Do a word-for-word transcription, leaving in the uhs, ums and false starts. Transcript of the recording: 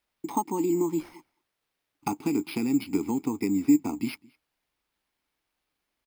prend pour l'île Maurice. Après le challenge de vente organisé par Biche